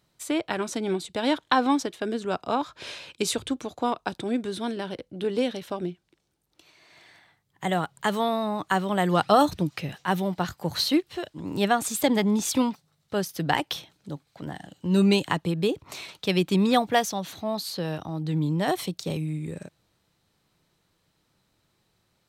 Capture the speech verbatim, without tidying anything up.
à l'enseignement supérieur avant cette fameuse loi Or ? Et surtout, pourquoi a-t-on eu besoin de, la, de les réformer ? Alors, avant, avant la loi Or, donc avant Parcoursup, il y avait un système d'admission post-bac, donc qu'on a nommé A P B, qui avait été mis en place en France en deux mille neuf et qui a eu...